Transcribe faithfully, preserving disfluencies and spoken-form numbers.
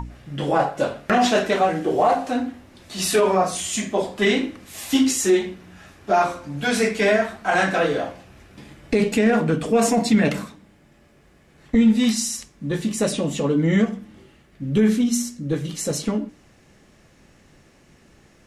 droite. Planche latérale droite qui sera supportée, fixée par deux équerres à l'intérieur. Équerre de trois centimètres. Une vis de fixation sur le mur, deux vis de fixation